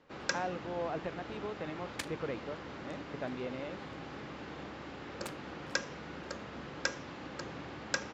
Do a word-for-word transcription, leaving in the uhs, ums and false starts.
algo alternativo tenemos Decorator, ¿eh? que también es